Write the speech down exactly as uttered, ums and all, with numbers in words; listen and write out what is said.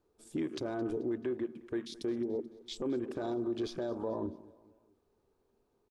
few times that we do get to preach to you. So many times we just have um,